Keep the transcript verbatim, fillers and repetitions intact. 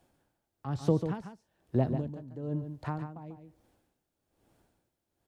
อาโซทัสและเมื่อท่านเดินทางไป